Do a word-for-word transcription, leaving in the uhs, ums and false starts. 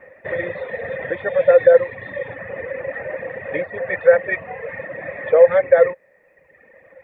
విశ్వప్రసాద్ గారు, DCP traffic Chauhan గారు,